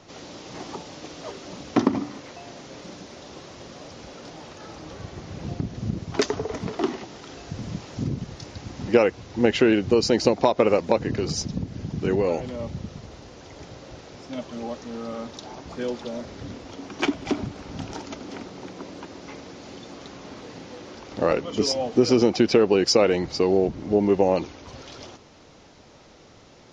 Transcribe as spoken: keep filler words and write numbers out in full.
You got to make sure you, those things don't pop out of that bucket, because they will. I know. Snap their, their uh, tails back. All right, this this isn't too terribly exciting, so we'll we'll move on.